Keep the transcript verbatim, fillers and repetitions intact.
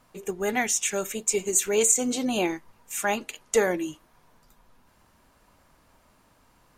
gave the winner's trophy to his race engineer, Frank Dernie.